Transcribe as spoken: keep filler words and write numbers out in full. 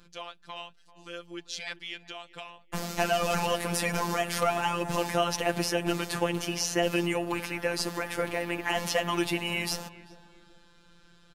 dot com. Live with champion dot com. Hello and welcome to the Retro Hour podcast, episode number twenty-seven, your weekly dose of retro gaming and technology news.